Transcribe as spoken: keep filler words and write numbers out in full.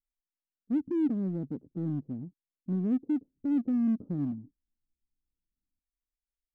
Written by Robert Brinzer, narrated by Dan Kramer.